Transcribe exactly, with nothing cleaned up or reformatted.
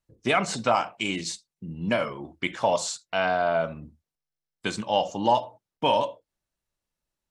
The answer to that is no, because um, there's an awful lot, but